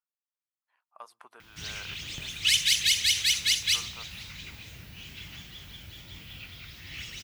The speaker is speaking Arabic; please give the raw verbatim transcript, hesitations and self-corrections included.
اظبط ال الشولدر.